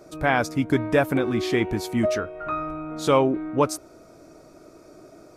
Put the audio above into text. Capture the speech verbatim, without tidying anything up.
past, he could definitely shape his future. So, what's